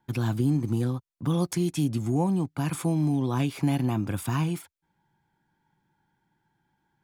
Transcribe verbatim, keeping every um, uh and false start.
Vedľa Windmill bolo cítiť vôňu parfúmu Leichner number päť